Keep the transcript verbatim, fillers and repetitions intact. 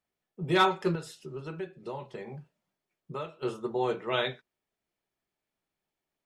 The alchemist was a bit daunting, but as the boy drank,